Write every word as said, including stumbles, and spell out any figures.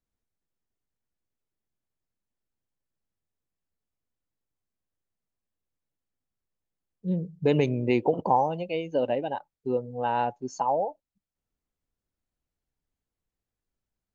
Ừ. Bên mình thì cũng có những cái giờ đấy bạn ạ, thường là thứ sáu.